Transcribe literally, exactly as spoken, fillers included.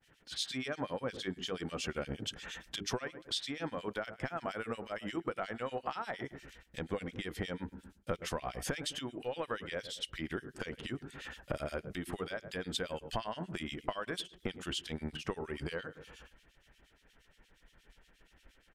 C M O, as in chili mustard onions, Detroit C M O dot com. I don't know about you, but I know I am going to give him a try. Thanks to all of our guests. Peter, thank you. Uh, before that, Denzel Palm, the artist. Interesting story there.